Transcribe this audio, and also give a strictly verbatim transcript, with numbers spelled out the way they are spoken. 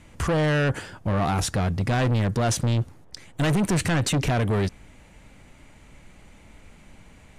prayer, or I'll ask God to guide me or bless me. And I think there's kind of two categories